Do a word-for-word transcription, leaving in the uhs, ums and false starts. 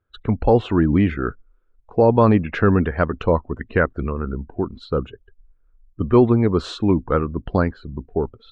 compulsory leisure, Clawbonny determined to have a talk with the captain on an important subject, the building of a sloop out of the planks of the Porpoise.